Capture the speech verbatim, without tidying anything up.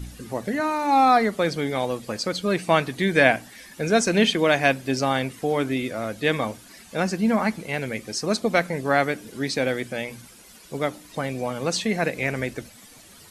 and forth. Yeah, your plane's moving all over the place. So it's really fun to do that. And that's initially what I had designed for the uh, demo. And I said, you know, I can animate this. So let's go back and grab it, reset everything. We'll go plane one, and let's show you how to animate the